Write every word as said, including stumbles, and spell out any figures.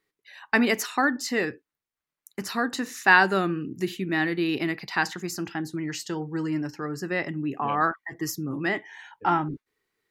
I mean, it's hard to it's hard to fathom the humanity in a catastrophe sometimes when you're still really in the throes of it, and we are yeah. at this moment. Yeah. Um,